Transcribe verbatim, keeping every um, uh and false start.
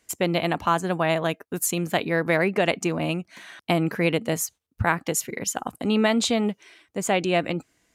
spin it in a positive way, like it seems that you're very good at doing, and created this practice for yourself. And you mentioned this idea of in-